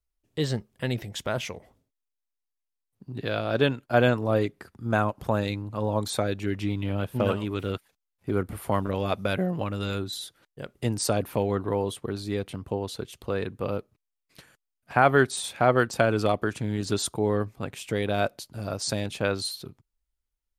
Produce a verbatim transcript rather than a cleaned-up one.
isn't anything special. Yeah, I didn't I didn't like Mount playing alongside Jorginho. I felt no. he would have he would have performed a lot better in one of those yep. inside forward roles where Ziyech and Pulisic played. But Havertz Havertz had his opportunities to score, like straight at uh, Sanchez.